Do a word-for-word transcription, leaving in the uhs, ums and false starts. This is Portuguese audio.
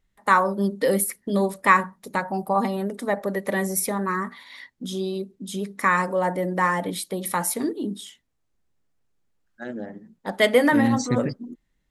tal, esse novo cargo que tu tá concorrendo, tu vai poder transicionar de, de cargo lá dentro da área de T I facilmente. Verdade. Até dentro da É, mesma, sempre.